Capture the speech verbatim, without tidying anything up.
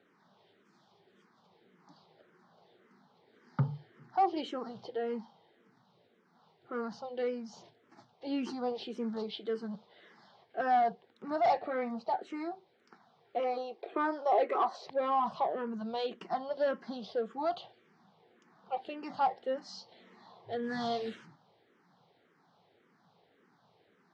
Hopefully she'll eat today. Uh, some days, usually when she's in blue, she doesn't. Uh, another aquarium statue. A plant that I got off Sproul, I can't remember the make. Another piece of wood. A finger cactus. And then